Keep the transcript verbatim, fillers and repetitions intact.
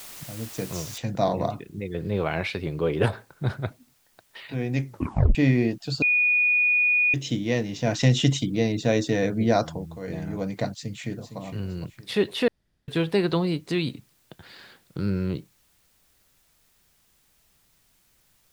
反正就几嗯，千刀吧。那个那个那个玩意儿是挺贵的。对，你去就是去体验一下，先去体验一下一些 V R 头盔，如对啊，果你感兴趣的话。嗯，确确就是这个东西就以嗯